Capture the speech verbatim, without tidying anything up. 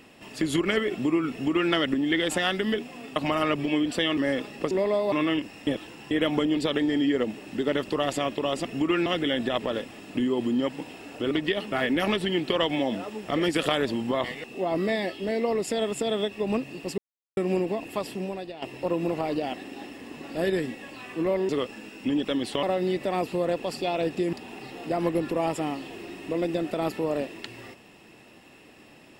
si journée bi budul budul nawet duñu liggéey cinquante mille ndax ma naan la bu ma wiñ sañoon mais parce que looloo noonu ñuy dem ba ñun sax dañ leen di yërëm di ko def trois cent trois cent budul nawet di leen jàppale du yóbbu ñëpp du jeex waaye neex na suñu torop moom am nañ si xaalis bu baax. waaw mais mais loolu seereer seereer rek ko mën parce que mënu ko fas fu mën a jaar oto mënu faa jaar yaa ngi dégg loolu. parce que nit ñi tamit soo waral ñuy transporter poste Thiaroye téeméer jàmm gën trois cent loolu lañ doon transporter.